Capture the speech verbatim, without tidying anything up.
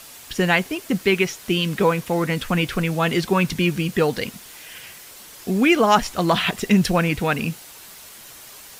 And I think the biggest theme going forward in twenty twenty-one is going to be rebuilding. We lost a lot in twenty twenty.